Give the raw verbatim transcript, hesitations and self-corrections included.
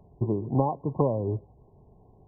not to pray.